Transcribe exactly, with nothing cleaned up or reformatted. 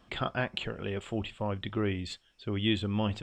cut accurately at forty-five degrees. So we use a mitre